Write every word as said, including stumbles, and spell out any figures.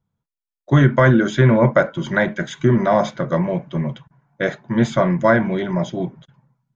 Kui palju sinu õpetus näiteks kümne aastaga muutunud ehk mis on vaimuilmas uut?